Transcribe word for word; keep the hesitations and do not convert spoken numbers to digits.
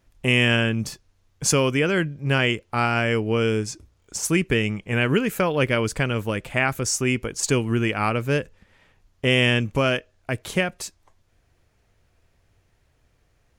And so the other night I was sleeping and I really felt like I was kind of like half asleep, but still really out of it. And, but I kept